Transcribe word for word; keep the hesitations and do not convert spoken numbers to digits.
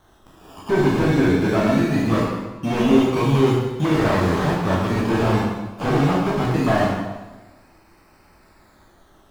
Trên thực tế người người ta nói với tiền vật, mùa mưa có mưa, mưa rào người khác và thiên cơ đông, phải đúng có phải thế nào.